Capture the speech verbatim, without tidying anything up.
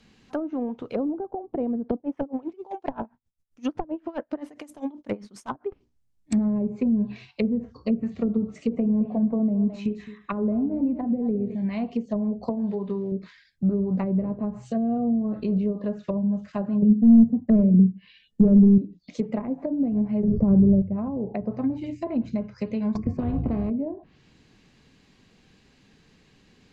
Então, junto, eu nunca comprei, mas eu tô pensando muito em comprar. Justamente por, por essa questão do preço, sabe? Ai, sim, esses, esses produtos que têm um componente além ali da beleza, né? Que são o combo do, do- da hidratação e de outras formas que fazem bem para nossa pele. E ali, que traz também um resultado legal, é totalmente diferente, né? Porque tem uns que só entrega